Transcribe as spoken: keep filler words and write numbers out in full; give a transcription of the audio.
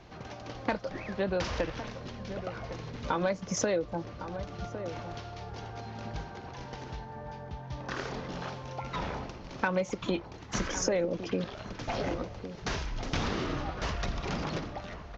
Cara, tô... Meu Deus, pera. Meu Deus, pera. A mais que sou eu, tá? A mais que sou eu, tá? Ah, mas esse aqui... Esse aqui sou eu, aqui. Okay.